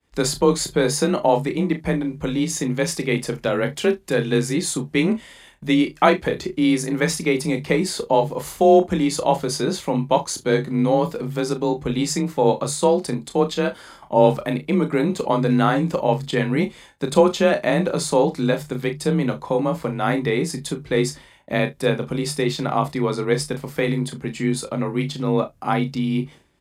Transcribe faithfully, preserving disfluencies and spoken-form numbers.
The spokesperson of the Independent Police Investigative Directorate, Lizzie Sooping, the I P I D is investigating a case of four police officers from Boksburg North Visible Policing for assault and torture of an immigrant on the ninth of January. The torture and assault left the victim in a coma for nine days. It took place at uh, the police station after he was arrested for failing to produce an original I D